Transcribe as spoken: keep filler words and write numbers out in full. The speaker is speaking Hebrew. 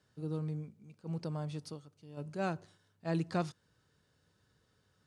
גדול מכמות המים שצורכת קריית גת. היה לי קו